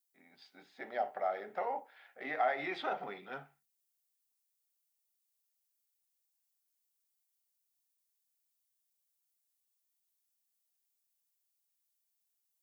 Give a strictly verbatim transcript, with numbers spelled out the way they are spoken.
ser minha praia. Então, aí isso é ruim, né?